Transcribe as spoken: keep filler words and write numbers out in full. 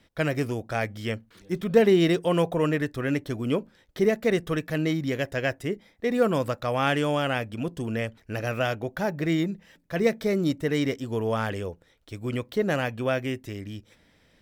kana gĩthũkangie. Itunda rĩrĩ onokorwo nĩ rĩtũre nĩ kĩgunyũ kĩrĩa kĩrĩtũrĩkanĩirie gatagatĩ rĩrĩ ona ũthaka warĩo wa rangi mũtune na gathangũ ka green karĩa kenyitĩrĩire igũrũ warĩo. Kĩgunyũ kĩna rangi wa gĩtĩri.